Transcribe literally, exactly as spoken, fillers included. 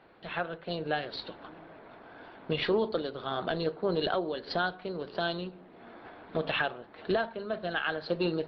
متحركين لا يصدق. من شروط الإدغام أن يكون الأول ساكن والثاني متحرك. لكن مثلا على سبيل المثال